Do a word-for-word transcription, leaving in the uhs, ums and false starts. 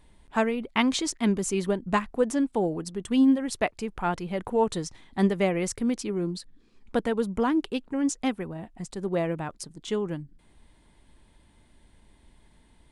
Hurried, anxious embassies went backwards and forwards between the respective party headquarters and the various committee rooms, but there was blank ignorance everywhere as to the whereabouts of the children.